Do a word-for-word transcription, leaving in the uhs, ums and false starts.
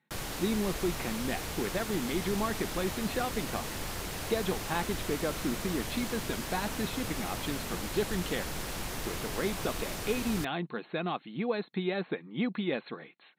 Seamlessly connect with every major marketplace and shopping cart. Schedule package pickups and see your cheapest and fastest shipping options from different carriers, with rates up to eighty-nine percent off U S P S and U P S rates.